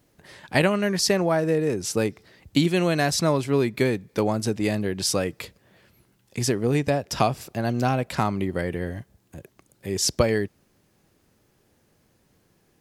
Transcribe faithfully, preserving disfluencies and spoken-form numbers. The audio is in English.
I don't understand why that is. Like, even when S N L was really good, the ones at the end are just like, is it really that tough? And I'm not a comedy writer. I aspire